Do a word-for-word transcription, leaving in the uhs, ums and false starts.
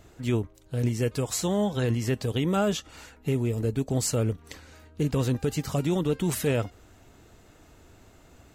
audio, réalisateur son, réalisateur image, et oui, on a deux consoles. Et dans une petite radio, on doit tout faire.